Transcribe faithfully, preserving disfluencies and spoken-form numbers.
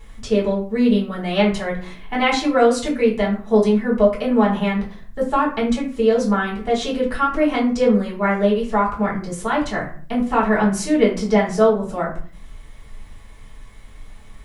table, reading when they entered, and as she rose to greet them, holding her book in one hand, the thought entered Theo's mind that she could comprehend dimly why Lady Throckmorton disliked her, and thought her unsuited to Dennis Oglethorpe.